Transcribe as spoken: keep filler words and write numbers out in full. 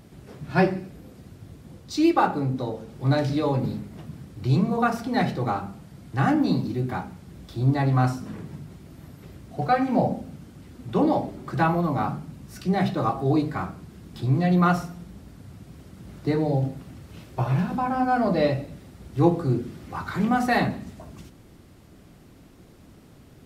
はい、チーバくんと同じようにりんごが好きな人が何人いるか気になります。他にもどの果物が好きな人が多いか気になります。でもバラバラなのでよくわかりません。